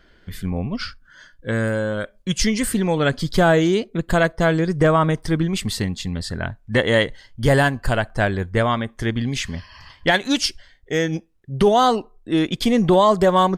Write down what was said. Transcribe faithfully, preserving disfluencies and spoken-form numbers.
bir film olmuş. Ee, üçüncü film olarak hikayeyi ve karakterleri devam ettirebilmiş mi senin için mesela? De, e, gelen karakterleri devam ettirebilmiş mi? Yani üç e, doğal e, ikinin doğal devamı